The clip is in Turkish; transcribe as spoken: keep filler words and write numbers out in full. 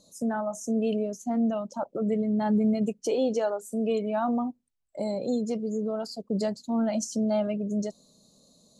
hepsini alasın geliyor. Sen de o tatlı dilinden dinledikçe iyice alasın geliyor ama e, iyice bizi zora sokacak. Sonra eşimle eve gidince